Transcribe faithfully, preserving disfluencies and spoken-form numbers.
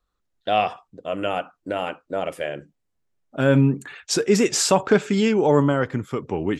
Ah, I'm not, not, not a fan. Um, so is it soccer for you or American football? Which